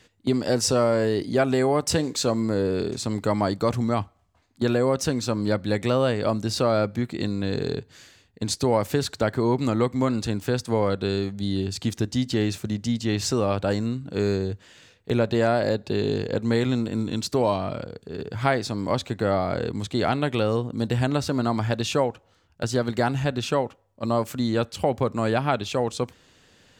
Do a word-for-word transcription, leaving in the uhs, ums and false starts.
Jamen altså, jeg laver ting, som, øh, som gør mig i godt humør. Jeg laver ting, som jeg bliver glad af. Om det så er at bygge en, øh, en stor fisk, der kan åbne og lukke munden til en fest, hvor at, øh, vi skifter D J's, fordi D J's sidder derinde. Øh, eller det er at, øh, at male en, en, en stor øh, haj, som også kan gøre øh, måske andre glade. Men det handler simpelthen om at have det sjovt. Altså, jeg vil gerne have det sjovt. Og når, fordi jeg tror på, at når jeg har det sjovt, så...